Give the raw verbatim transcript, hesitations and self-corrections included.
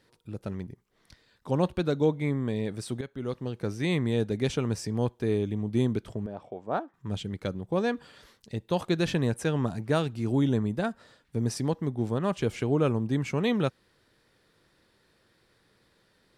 לתלמידים. עקרונות פדגוגיים וסוגי פעילויות מרכזיים, יהיה דגש על משימות לימודיים בתחומי החובה, מה שמיקדנו קודם, תוך כדי שנייצר מאגר גירוי למידה ומשימות מגוונות שיאפשרו ללומדים שונים